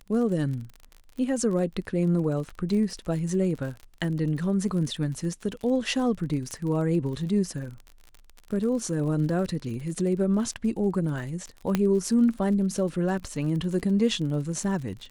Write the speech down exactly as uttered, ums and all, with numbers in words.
well then, he has a right to claim the wealth produced by his labour, and in consequence to insist that all shall produce who are able to do so. But also undoubtedly his labour must be organised, or he will soon find himself relapsing into the condition of the savage.